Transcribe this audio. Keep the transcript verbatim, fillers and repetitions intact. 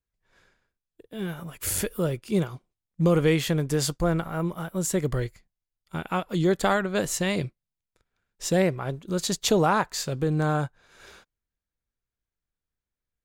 uh, like like you know, motivation and discipline. I'm I, let's take a break. I, I, you're tired of it? Same, same. I let's just chillax. I've been uh,